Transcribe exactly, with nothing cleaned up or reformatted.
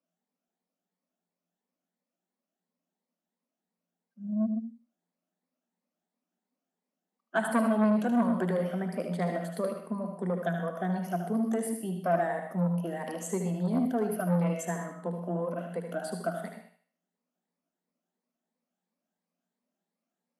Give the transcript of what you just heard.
Hasta el momento no, pero déjame que ya lo estoy como colocando acá en mis apuntes y para como que darle seguimiento y familiarizar un poco respecto a su café.